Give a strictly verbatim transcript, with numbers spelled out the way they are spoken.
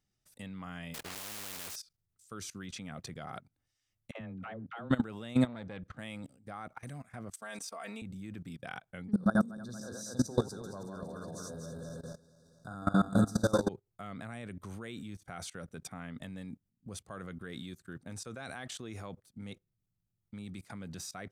in my loneliness first reaching out to God. And I, I remember laying on my bed praying, God, I don't have a friend, so I need you to be that. And like, like, just as simple as it was. Um, and so, um, and I had a great youth pastor at the time, and then was part of a great youth group. And so that actually helped make me become a disciple